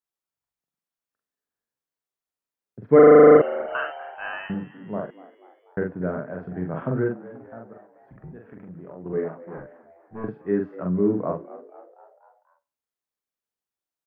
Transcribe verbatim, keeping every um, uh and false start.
Like compared to the S and P five hundred, significantly all the way up here. This is a move of